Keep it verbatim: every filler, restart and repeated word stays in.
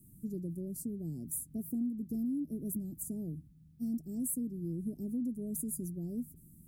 The divorce your wives, but from the beginning it was not so. And I say to you, whoever divorces his wife